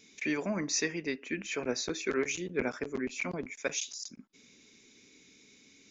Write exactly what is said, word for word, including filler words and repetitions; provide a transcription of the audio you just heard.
Suivront une série d'études sur la sociologie de la Révolution et du fascisme.